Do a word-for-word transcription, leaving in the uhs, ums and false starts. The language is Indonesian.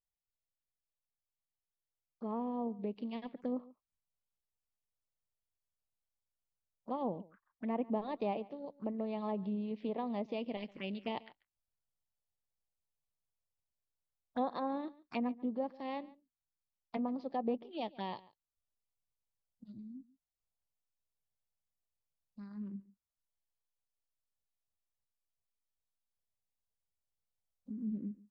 Wow, baking apa tuh? Wow, menarik banget ya. Itu menu yang lagi viral nggak sih akhir-akhir ini, Kak? Heeh, enak juga kan? Emang suka baking ya, Kak? Mm-mm. Hmm. Mm-mm.